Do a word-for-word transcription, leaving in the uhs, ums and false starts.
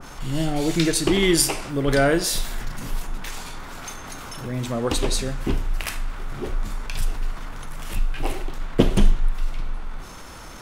Now we can get to these little guys. Arrange my workspace here.